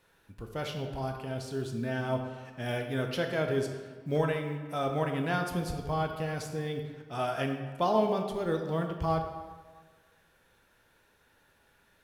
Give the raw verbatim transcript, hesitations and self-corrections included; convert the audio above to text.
Professional podcasters now. Uh, you know, check out his morning uh, morning announcements of the podcasting, uh, and follow him on Twitter. Learn to pod.